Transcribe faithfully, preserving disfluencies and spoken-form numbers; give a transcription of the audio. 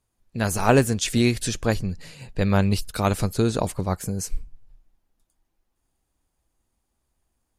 Nasale sind schwierig zu sprechen, wenn man nicht gerade französisch aufgewachsen ist.